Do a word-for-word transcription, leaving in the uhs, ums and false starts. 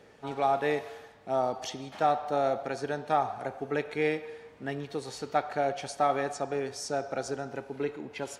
Vlády přivítat prezidenta republiky. Není to zase tak častá věc, aby se prezident republiky účastnil